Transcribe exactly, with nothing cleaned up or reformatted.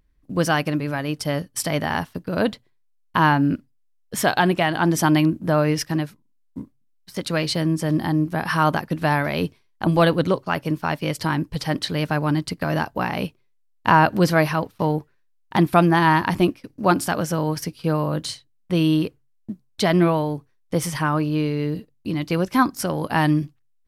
was I going to be ready to stay there for good? Um, so, and again, understanding those kind of situations and, and how that could vary and what it would look like in five years' time, potentially, if I wanted to go that way, uh, was very helpful. And from there, I think once that was all secured, the general, this is how you, you know, deal with counsel and